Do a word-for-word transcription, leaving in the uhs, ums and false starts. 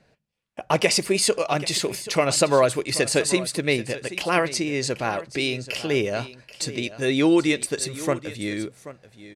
I guess if we sort of, I'm just sort of trying to summarise what you said. So it seems to me that the clarity is about being clear to the, the audience that's in front of you